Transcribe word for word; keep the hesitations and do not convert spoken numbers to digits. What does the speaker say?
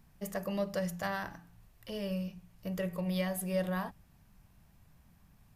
Está como toda esta, eh, entre comillas, guerra